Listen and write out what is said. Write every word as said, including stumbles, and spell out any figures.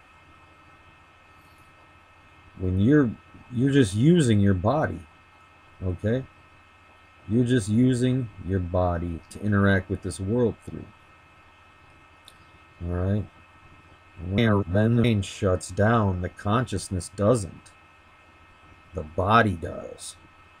when you're you're just using your body, okay? You're just using your body to interact with this world through. All right? When the brain shuts down, the consciousness doesn't. The body does.